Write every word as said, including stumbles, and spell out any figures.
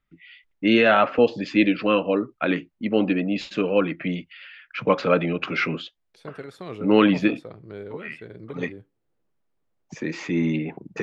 Et à force d'essayer de jouer un rôle, allez, ils vont devenir ce rôle et puis je crois que ça va devenir autre chose. C'est intéressant, j'aime Nous, on pas lisait. ça, mais ouais, c'est une bonne idée. C'est, c'est,